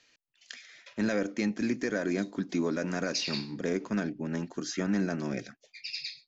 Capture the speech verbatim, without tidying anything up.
En la vertiente literaria cultivó la narración breve con alguna incursión en la novela.